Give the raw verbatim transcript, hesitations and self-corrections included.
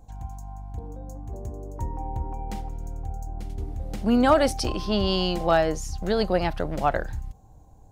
We noticed he was really going after water.